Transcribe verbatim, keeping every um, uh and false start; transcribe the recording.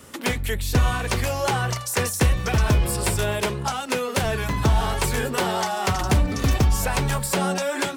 Bükük şarkılar ses etmem, susarım anıların hatırına. Sen yoksan ölüm